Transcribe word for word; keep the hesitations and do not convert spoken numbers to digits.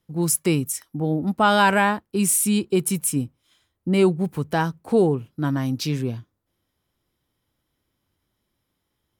Enugu steeti bụ mpaghara isi etiti na-egwupụta coal na Naịjirịa.